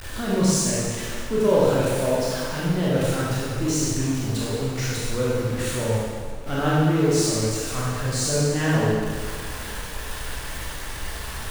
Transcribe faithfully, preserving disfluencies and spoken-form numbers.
I must say, with all her faults, I never found her disobedient or untrustworthy before, and I'm real sorry to find her so now.